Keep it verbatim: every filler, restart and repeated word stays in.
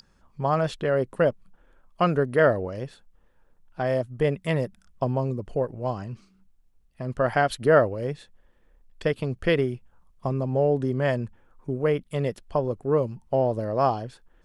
Monastery Crypt under Garraway's. I have been in it among the port wine, and perhaps Garraway's, taking pity on the mouldy men who wait in its public room all their lives,